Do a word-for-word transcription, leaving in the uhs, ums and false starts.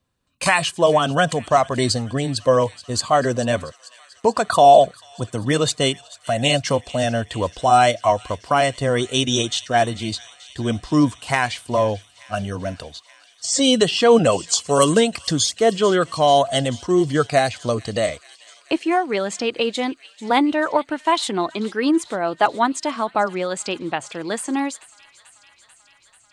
Cash flow on rental properties in Greensboro is harder than ever. Book a call with the Real Estate Financial Planner to apply our proprietary eighty-eight strategies to improve cash flow on your rentals. See the show notes for a link to schedule your call and improve your cash flow today. If you're a real estate agent, lender, or professional in Greensboro that wants to help our real estate investor listeners,